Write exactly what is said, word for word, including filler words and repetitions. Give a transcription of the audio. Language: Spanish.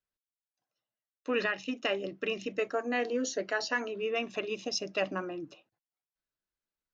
Pulgarcita y el príncipe Cornelius se casan y viven felices eternamente.